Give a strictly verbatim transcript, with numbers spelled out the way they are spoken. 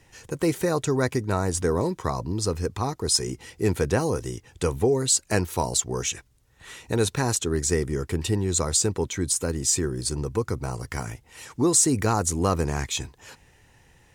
that they fail to recognize their own problems of hypocrisy, infidelity, divorce, and false worship. And as Pastor Xavier continues our Simple Truth Study series in the book of Malachi, we'll see God's love in action,